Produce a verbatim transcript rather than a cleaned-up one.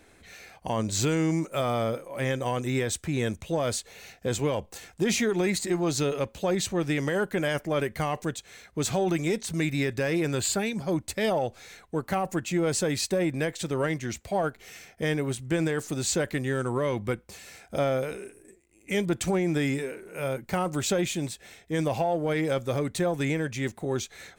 on Zoom uh, and on E S P N Plus as well. This year, at least, it was a, a place where the American Athletic Conference was holding its media day in the same hotel where Conference U S A stayed next to the Rangers Park, and it was been there for the second year in a row. But uh, in between the uh, conversations in the hallway of the hotel, the energy, of course,